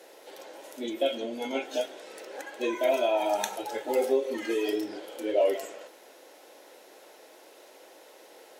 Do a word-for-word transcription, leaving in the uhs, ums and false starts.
militar de una marcha dedicada a, al recuerdo del, de la O I C.